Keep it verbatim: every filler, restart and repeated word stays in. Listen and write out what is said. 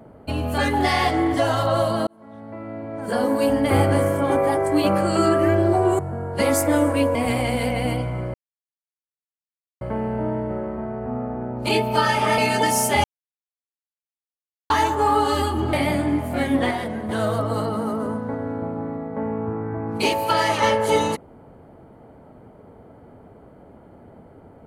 Fernando, though we never thought that we could move, there's no regret. If I had you the same, I would mend Fernando. If I had you